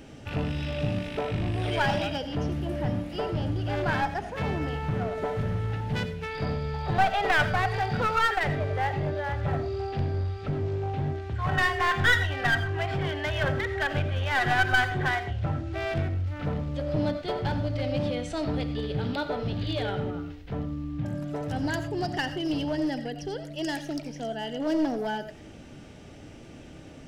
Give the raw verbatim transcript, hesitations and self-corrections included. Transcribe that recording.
waye gari cikin hantsi mai ni'ima a ƙasar mai kyau. Kuma ina fatan kowa na jin daɗin ranar. Sunana Amina kuma shirin na yau duk game da yara mata ne. Da kuma duk abu da muke son faɗi amma ba mu iya ba. Amma kuma kafin mu yi wannan batun ina son ku saurari wannan waƙa.